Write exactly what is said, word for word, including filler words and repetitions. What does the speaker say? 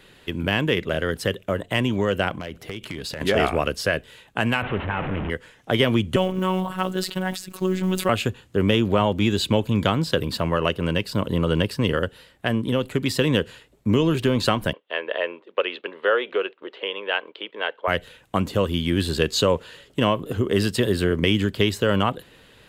mandate letter, it said, or anywhere that might take you, essentially, yeah. is what it said. And that's what's happening here. Again, we don't know how this connects to collusion with Russia. There may well be the smoking gun sitting somewhere, like in the Nixon, you know, the Nixon era. And, you know, it could be sitting there. Mueller's doing something, and, and but he's been very good at retaining that and keeping that quiet until he uses it. So, you know, who, is it is there a major case there or not?